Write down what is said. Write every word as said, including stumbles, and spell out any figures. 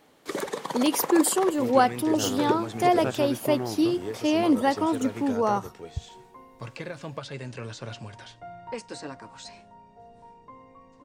L'expulsion du roi tongien, tel à Kaifaki, créait une vacance du pouvoir. ¿Por qué razón pasa ahí dentro las horas muertas? Esto es el acabose.